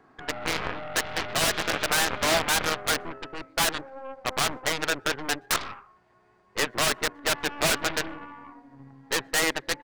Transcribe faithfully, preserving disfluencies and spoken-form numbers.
Sergeant of command all manner of persons to keep silence upon pain of imprisonment. His Lordship Justice Portman, this day the sixth